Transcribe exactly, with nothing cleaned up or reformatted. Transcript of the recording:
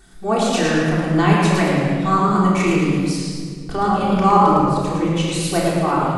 Moisture from the night's rain hung on the tree leaves, clung in globules to Rich's sweaty body.